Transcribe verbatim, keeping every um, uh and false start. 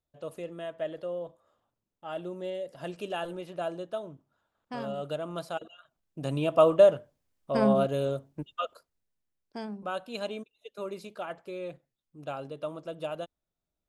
तो फिर मैं पहले तो आलू में हल्की लाल मिर्च डाल देता हूँ, हाँ। अ, गरम मसाला, धनिया पाउडर हाँ। और नमक। हाँ। बाकी हरी मिर्च थोड़ी सी काट के डाल देता हूँ, मतलब ज़्यादा।